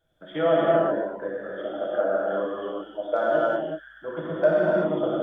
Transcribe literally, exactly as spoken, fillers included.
Lo que se está haciendo